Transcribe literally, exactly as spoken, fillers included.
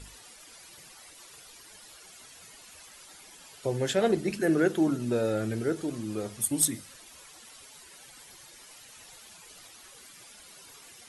طب مش انا مديك نمرته ال- نمرته الخصوصي؟